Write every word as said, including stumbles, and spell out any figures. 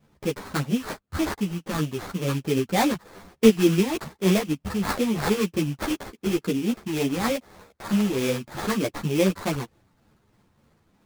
Cette trajet, très territoire des souverainetés territoriales, et des lettres et là des questions géopolitiques et économiques mondiales qui, euh, qui sont la criminelle présente.